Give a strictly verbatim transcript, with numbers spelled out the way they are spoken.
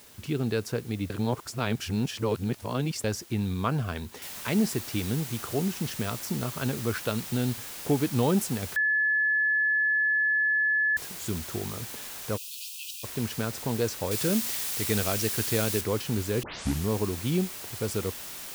derzeit Medizinopsneimschen mit Vornichtes in Mannheim. Eines der Themen, die chronischen Schmerzen nach einer überstandenen Covid neunzehn-Erkrankung. Symptome. Auf dem Schmerzkongress heute der Generalsekretär der Deutschen Gesellschaft für Neurologie, Professor Doktor